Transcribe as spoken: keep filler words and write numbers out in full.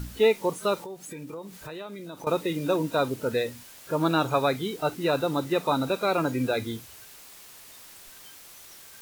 K Korsakoff syndrome ಥಯಾಮಿನ್ನ ಕೊರತೆಯಿಂದ ಉಂಟಾಗುತ್ತದೆ, ಗಮನಾರ್ಹವಾಗಿ ಅತಿಯಾದ ಮದ್ಯಪಾನದ ಕಾರಣದಿಂದಾಗಿ.